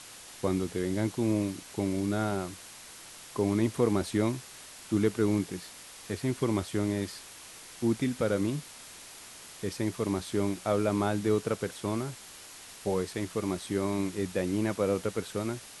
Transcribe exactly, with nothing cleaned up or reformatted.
Cuando te vengan con, con una, con una información, tú le preguntes, ¿esa información es útil para mí? ¿Esa información habla mal de otra persona? ¿O esa información es dañina para otra persona?